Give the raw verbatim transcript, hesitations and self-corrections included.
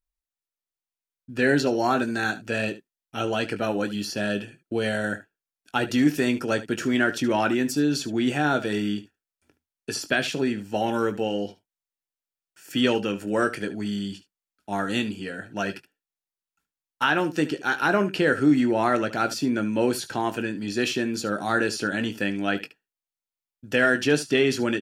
there's a lot in that that I like about what you said, where I do think like between our two audiences, we have a especially vulnerable field of work that we are in here. Like, I don't think, I, I don't care who you are. Like, I've seen the most confident musicians or artists or anything. Like, there are just days when it